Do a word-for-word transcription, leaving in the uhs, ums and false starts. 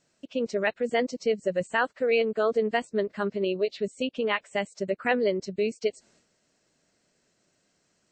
Speaking to representatives of a South Korean gold investment company which was seeking access to the Kremlin to boost its